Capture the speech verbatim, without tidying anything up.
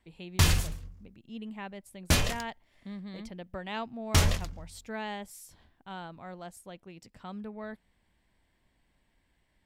behaviors, like maybe eating habits, things like that. Mm-hmm. They tend to burn out more, have more stress, um, are less likely to come to work.